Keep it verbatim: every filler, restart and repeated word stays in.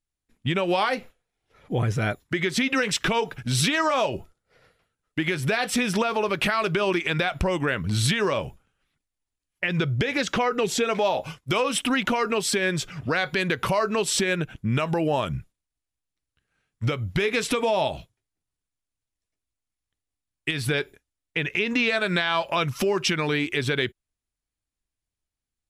You know why? Why is that? Because he drinks Coke zero. Because that's his level of accountability in that program. Zero. And the biggest cardinal sin of all, those three cardinal sins wrap into cardinal sin number one. The biggest of all is that in Indiana now, unfortunately, is at a